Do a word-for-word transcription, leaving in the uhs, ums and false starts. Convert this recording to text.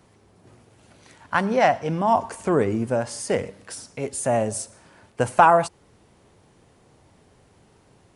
And yet, in Mark three, verse six, it says, the Pharisees